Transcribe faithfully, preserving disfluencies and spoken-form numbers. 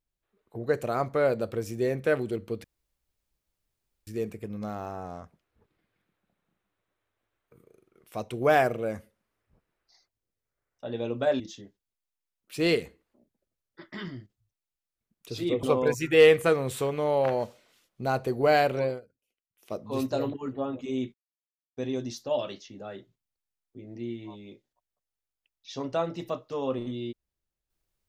Comunque Trump da presidente ha avuto il potere presidente che non ha fatto guerre. A livello bellici. Sì. Cioè, sì, sotto la sua no, presidenza non sono nate guerre. fa- contano distrutte- molto anche i periodi storici, dai. Quindi ci sono tanti fattori